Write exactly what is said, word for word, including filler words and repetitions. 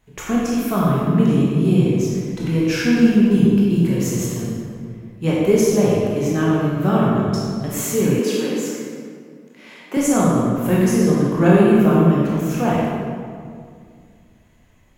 twenty-five million years to be a truly unique ecosystem. Yet this lake is now an environment at serious risk. This album focuses on the growing environmental threat